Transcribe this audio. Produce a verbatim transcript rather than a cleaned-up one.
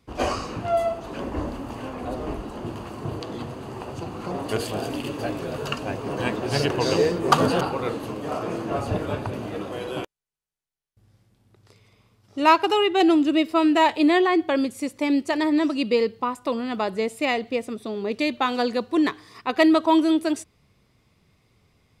Lakadoriba Nungjumi from the Inner Line Permit System, Chananabagi Bill passed on about J C I L P S Samsung, Maite Pangal Gapuna, Akan Makong